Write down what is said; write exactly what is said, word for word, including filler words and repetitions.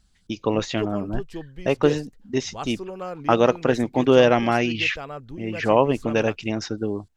E coleciona, né? É coisa desse tipo. Agora, por exemplo, quando eu era mais eh, jovem, quando era criança do